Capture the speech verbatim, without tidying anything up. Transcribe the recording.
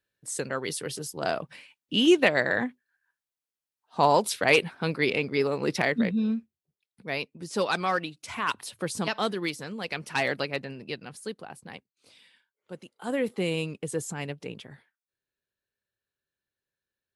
send our resources low. Either halt, right? Hungry, angry, lonely, tired, right? Mm-hmm. Right. So I'm already tapped for some yep. other reason. Like I'm tired, like I didn't get enough sleep last night. But the other thing is a sign of danger.